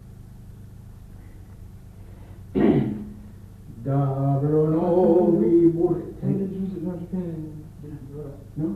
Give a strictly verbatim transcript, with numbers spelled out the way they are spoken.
Davronovi burte. No?